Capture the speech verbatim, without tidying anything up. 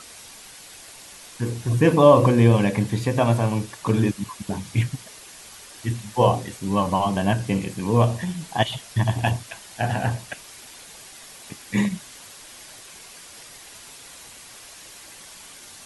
في في الصيف اه كل يوم، لكن في الشتاء مثلا ممكن كل اسبوع. اسبوع اسبوع بقعد انتن اسبوع عشان